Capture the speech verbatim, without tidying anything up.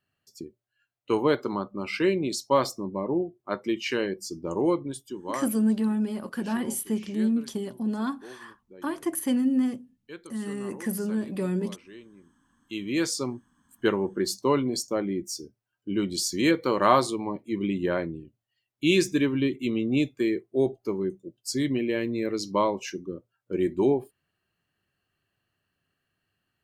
то в этом отношении Спас на Бору отличается dородностью, Kızını görmeye o kadar istekliyim ki ona artık seninle e, kızını görmek и весом в первопрестольной столице, люди света, разума и влияния, издревле именитые оптовые купцы-миллионеры с Балчуга, рядов